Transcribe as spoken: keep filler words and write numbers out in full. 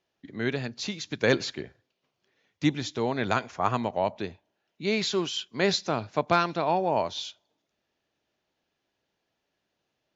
mødte han ti spedalske. De blev stående langt fra ham og råbte, Jesus, Mester, forbarm dig over os.